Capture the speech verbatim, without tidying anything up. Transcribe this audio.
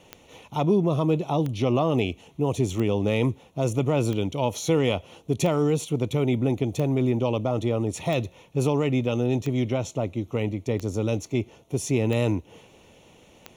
Abu Muhammad al-Jolani, not his real name, as the president of Syria. The terrorist with a Tony Blinken ten million dollars bounty on his head has already done an interview dressed like Ukraine dictator Zelensky for C N N.